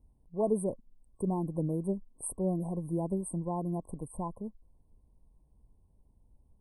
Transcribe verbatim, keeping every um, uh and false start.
"What is it?" demanded the Major, spurring ahead of the others and riding up to the tracker.